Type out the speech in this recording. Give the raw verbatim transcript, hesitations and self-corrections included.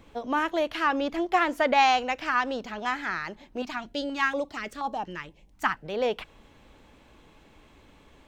เยอะมากเลยค่ะมีทั้งการแสดงนะคะมีทั้งอาหารมีทั้งปิ้งย่างลูกค้าชอบแบบไหนจัดได้เลยค่ะ